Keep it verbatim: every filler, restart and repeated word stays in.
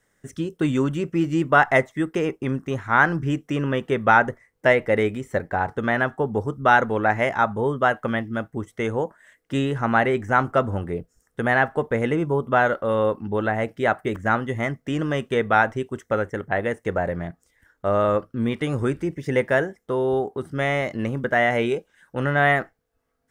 इसकी तो UG PG व एचपीयू के इम्तिहान भी तीन मई के बाद तय करेगी सरकार। तो मैंने आपको बहुत बार बोला है, आप बहुत बार कमेंट में पूछते हो कि हमारे एग्ज़ाम कब होंगे। तो मैंने आपको पहले भी बहुत बार बोला है कि आपके एग्ज़ाम जो हैं तीन मई के बाद ही कुछ पता चल पाएगा इसके बारे में। आ, मीटिंग हुई थी पिछले कल, तो उसमें नहीं बताया है ये। उन्होंने